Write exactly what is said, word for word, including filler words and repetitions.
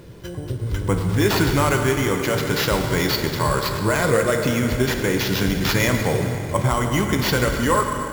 But this is not a video just to sell bass guitars. Rather, I'd like to use this bass as an example of how you can set up your